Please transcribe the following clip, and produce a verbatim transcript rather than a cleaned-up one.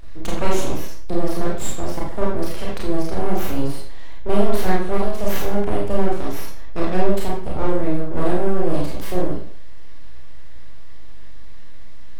devices, inasmuch as the port was kept in his diocese, may in turn ready to celebrate the office and undertake the ordering of whatever related to it.